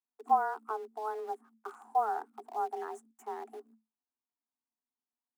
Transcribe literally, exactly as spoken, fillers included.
People are born with a horror of organized charity.